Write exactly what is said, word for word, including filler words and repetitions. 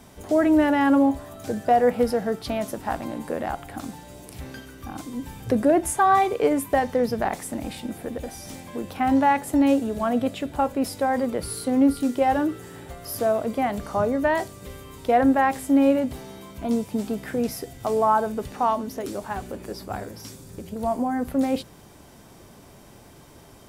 supporting that animal, the better his or her chance of having a good outcome. Um, the good side is that there's a vaccination for this. We can vaccinate. You want to get your puppy started as soon as you get them. So again, call your vet, get them vaccinated, and you can decrease a lot of the problems that you'll have with this virus. If you want more information,